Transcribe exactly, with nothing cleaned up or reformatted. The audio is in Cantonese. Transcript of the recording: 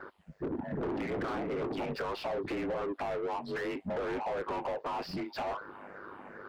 點解 A 見咗手機溫度話你對開嗰個巴士站？